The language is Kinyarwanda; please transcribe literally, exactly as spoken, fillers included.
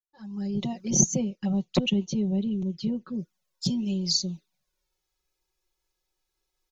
amayira ese abaturage bari mu gihugu cy intizo